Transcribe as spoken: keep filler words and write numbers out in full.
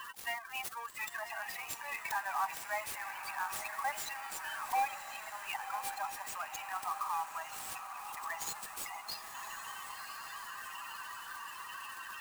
then please go to Twitter and Facebook and at Arts Wednesday where you can ask questions, or you can email me at golfer dot thistle at gmail dot com with your questions instead.